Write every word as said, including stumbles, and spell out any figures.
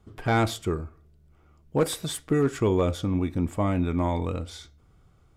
Pastor, what's the spiritual lesson we can find in all this?